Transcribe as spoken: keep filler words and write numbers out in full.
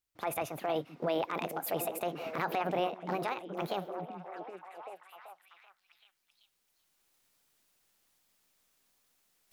PlayStation three, Wii and Xbox three sixty, and hopefully everybody will enjoy it. Thank you.